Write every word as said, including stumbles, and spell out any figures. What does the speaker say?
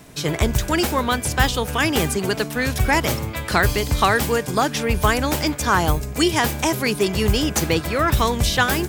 and twenty-four month special financing with approved credit. Carpet, hardwood, luxury vinyl, and tile. We have everything you need to make your home shine